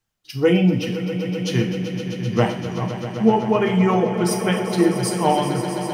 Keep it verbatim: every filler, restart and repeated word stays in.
Stranger to rap. What, what are your perspectives on